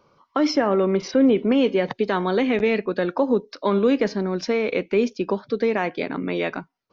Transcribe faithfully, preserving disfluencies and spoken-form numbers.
Asjaolu, mis sunnib meediat pidama leheveergudel kohut, on Luige sõnul see, et Eesti kohtud ei räägi enam meiega.